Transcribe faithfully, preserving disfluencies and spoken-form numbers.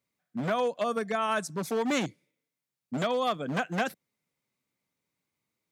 No other gods before me. No other. No, nothing.